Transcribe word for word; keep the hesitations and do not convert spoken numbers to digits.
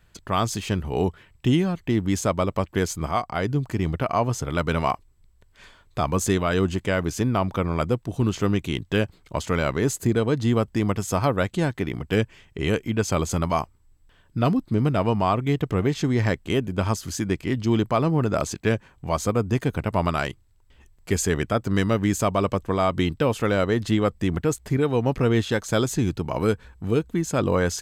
Transition හෝ T R T visa බලපත්‍රය සඳහා අයදුම් කිරීමට අවසර ලැබෙනවා. තම සේවායෝජකයා විසින් නම් කරන ලද පුහුණු ශ්‍රමිකීන්ට ඔස්ට්‍රේලියාවේ ස්ථිරව ජීවත්වීමට සහ රැකියා කිරීමට එය ඉඩ සලසනවා. නමුත් මෙම නව මාර්ගයට ප්‍රවේශ විය හැක්කේ දෙදහස් විසි දෙකේ ජූලි පළමුවනදා සිට වසර දෙකකට පමණයි. කෙසේ වෙතත් මෙම වීසා බලපත්‍රලාබීන්ට ඔස්ට්‍රේලියාවේ ජීවත්වීමට ස්ථිරවම ප්‍රවේශයක් සැලසිය යුතු බව වර්ක් වීසා ලෝයර්ස්